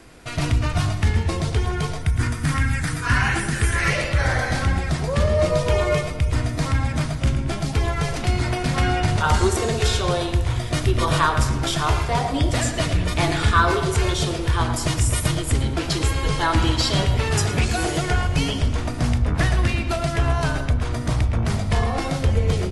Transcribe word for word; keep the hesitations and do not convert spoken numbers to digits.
Uh, who's going to be showing people how to chop that meat, and Holly is going to show you how to season it, which is the foundation to make it.